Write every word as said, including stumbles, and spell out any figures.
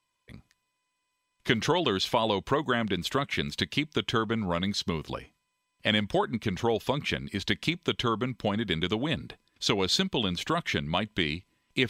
Controllers follow programmed instructions to keep the turbine running smoothly. An important control function is to keep the turbine pointed into the wind, so a simple instruction might be, if